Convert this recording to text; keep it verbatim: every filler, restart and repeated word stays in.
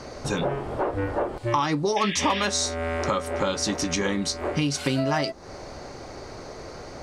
I warned Thomas, puffed Percy to James. He's been late.